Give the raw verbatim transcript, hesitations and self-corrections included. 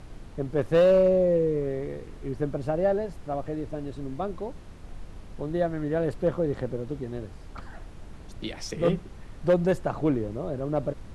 Empecé, hice empresariales, trabajé diez años en un banco. Un día me miré al espejo y dije, pero ¿tú quién eres? Hostia, ¿sí? ¿Dónde, ¿Dónde está Julio? ¿No? Era una persona